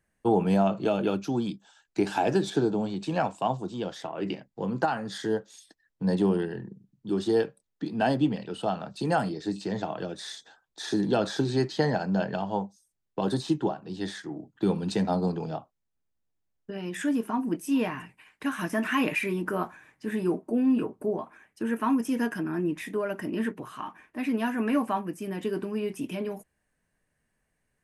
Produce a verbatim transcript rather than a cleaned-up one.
我们要要要注意，给孩子吃的东西尽量防腐剂要少一点。我们大人吃，那就是有些避难以避免就算了，尽量也是减少要吃吃要吃一些天然的，然后保质期短的一些食物，对我们健康更重要。对，说起防腐剂啊，这好像它也是一个，就是有功有过。就是防腐剂，它可能你吃多了肯定是不好，但是你要是没有防腐剂呢，这个东西就几天就